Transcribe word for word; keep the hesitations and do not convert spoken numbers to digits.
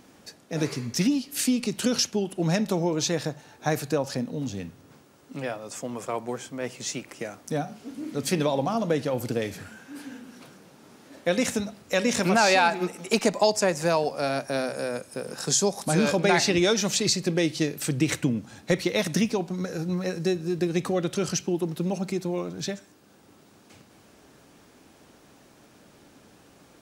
En dat je drie, vier keer terugspoelt om hem te horen zeggen... hij vertelt geen onzin. Ja, dat vond mevrouw Borst een beetje ziek, ja. Ja, dat vinden we allemaal een beetje overdreven. Er ligt een... Er liggen wat nou ja, ik heb altijd wel uh, uh, uh, gezocht... Maar Hugo, ben je naar... serieus of is dit een beetje verdicht toen? Heb je echt drie keer op de, de, de recorder teruggespoeld om het hem nog een keer te horen zeggen?